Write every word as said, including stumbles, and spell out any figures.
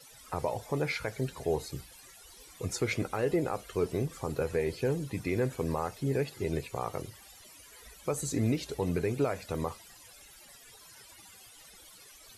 aber auch von erschreckend großen. Und zwischen all den Abdrücken fand er welche, die denen von Maki recht ähnlich waren, was es ihm nicht unbedingt leichter macht.